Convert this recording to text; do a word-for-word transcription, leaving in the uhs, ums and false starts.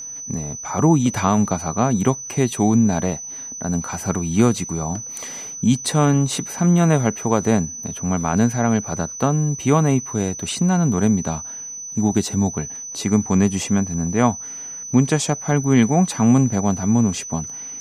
네, 바로 이 다음 가사가 이렇게 좋은 날에 라는 가사로 이어지고요. 이천십삼 년에 발표가 된 네, 정말 많은 사랑을 받았던 비원에이포의 또 신나는 노래입니다. 이 곡의 제목을 지금 보내주시면 되는데요. 문자샵 팔구일공, 장문 백 원, 단문 오십 원,